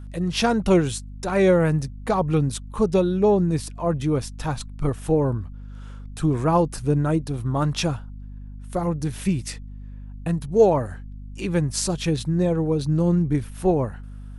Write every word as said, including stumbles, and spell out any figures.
Enchanters, dire and goblins could alone this arduous task perform, to rout the Knight of Mancha, foul defeat, and war, even such as ne'er was known before.